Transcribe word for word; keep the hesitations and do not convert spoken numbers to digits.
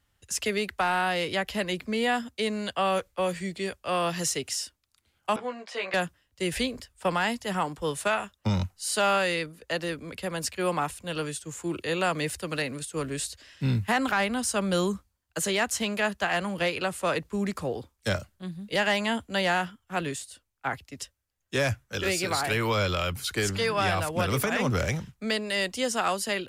skal vi ikke bare, jeg kan ikke mere end at, at hygge og have sex. Og hun tænker, det er fint for mig, det har hun prøvet før. Mm. Så øh, er det, kan man skrive om aftenen, eller hvis du er fuld, eller om eftermiddagen, hvis du har lyst. Mm. Han regner så med, altså jeg tænker, der er nogle regler for et booty call. Ja. Mm-hmm. Jeg ringer, når jeg har lyst-agtigt. Ja, eller skriver, eller skal skriver, i aften, eller, eller hvad fanden det måtte være, ikke? Men øh, de har så aftalt,